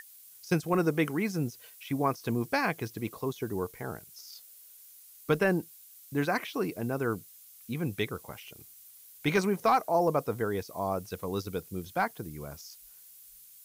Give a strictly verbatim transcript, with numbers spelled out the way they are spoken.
since one of the big reasons she wants to move back is to be closer to her parents. But then there's actually another even bigger question. Because we've thought all about the various odds if Elizabeth moves back to the U S.